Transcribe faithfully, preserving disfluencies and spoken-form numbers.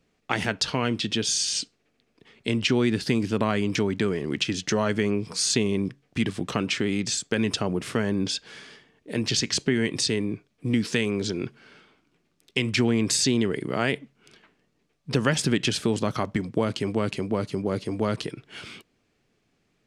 I had time to just enjoy the things that I enjoy doing, which is driving, seeing beautiful countries, spending time with friends, and just experiencing new things and enjoying scenery, right? The rest of it just feels like I've been working, working, working, working, working.